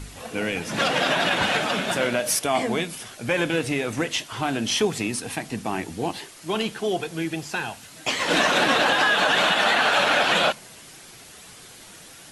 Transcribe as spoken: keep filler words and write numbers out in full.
There is. So let's start with availability of rich Highland shorties affected by what? Ronnie Corbett moving south.